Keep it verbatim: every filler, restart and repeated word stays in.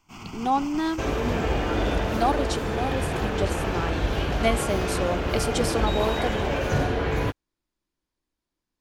non, non restringersi mai, nel senso, è successo una volta di